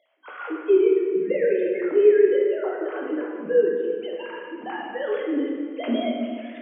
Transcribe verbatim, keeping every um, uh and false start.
It is very clear that there are not enough votes to pass that bill in the Senate.